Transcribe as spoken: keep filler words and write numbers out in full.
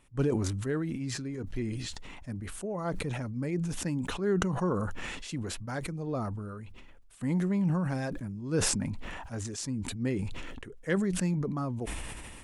but it was very easily appeased, and before I could have made the thing clear to her, she was back in the library, fingering her hat and listening, as it seemed to me, to everything but my voice.